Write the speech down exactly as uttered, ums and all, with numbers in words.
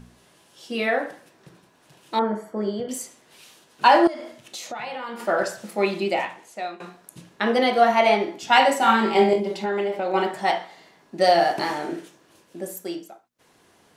here on the sleeves. I would try it on first before you do that. So I'm gonna go ahead and try this on and then determine if I want to cut the um, the sleeves off.